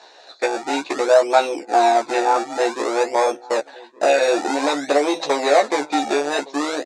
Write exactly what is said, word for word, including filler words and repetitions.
कहती कि मेरा मन अपने आप में जो है बहुत मतलब द्रवित हो गया, क्योंकि जो है इतनी